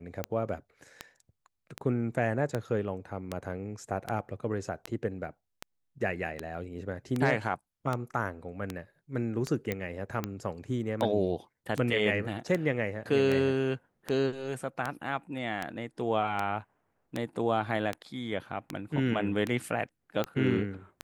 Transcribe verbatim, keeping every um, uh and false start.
นะครับว่าแบบคุณแฟร์น่าจะเคยลองทำมาทั้งสตาร์ทอัพแล้วก็บริษัทที่เป็นแบบใหญ่ๆแล้วอย่างนี้ใช่ไหมที่เนี้ยความต่างของมันเนี่ยมันรู้สึกยังไงฮะทำสองที่เนี้ยมันมันยังไงเช่นยังไงฮะคือคือสตาร์ทอัพเนี่ยในตัวในตัวไฮรักคีอะครับมันมัน very flat ก็คือ